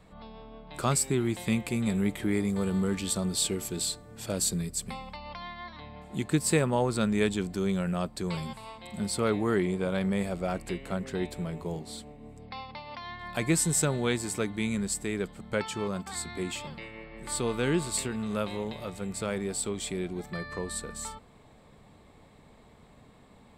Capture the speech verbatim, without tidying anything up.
Constantly rethinking and recreating what emerges on the surface fascinates me. You could say I'm always on the edge of doing or not doing, and so I worry that I may have acted contrary to my goals. I guess in some ways it's like being in a state of perpetual anticipation. So there is a certain level of anxiety associated with my process.